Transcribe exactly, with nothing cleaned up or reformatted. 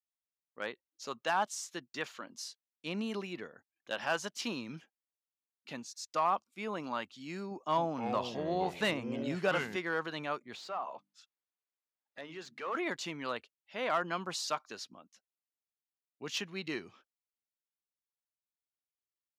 right? So that's the difference. Any leader that has a team can stop feeling like you own oh, the whole thing and you got to figure everything out yourself. And you just go to your team. You're like, hey, our numbers suck this month. What should we do?